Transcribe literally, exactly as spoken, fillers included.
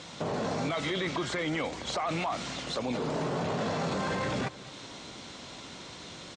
Naglilingkod sa inyo saan man sa mundo.